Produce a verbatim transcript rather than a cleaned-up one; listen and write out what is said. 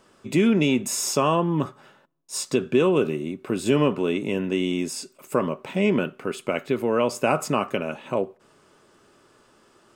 You do need some stability, presumably, in these from a payment perspective, or else that's not going to help.